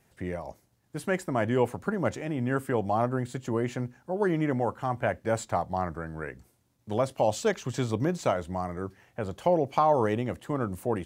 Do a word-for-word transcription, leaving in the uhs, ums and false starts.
P L. This makes them ideal for pretty much any near-field monitoring situation or where you need a more compact desktop monitoring rig. The Les Paul six, which is a mid-size monitor, has a total power rating of two hundred forty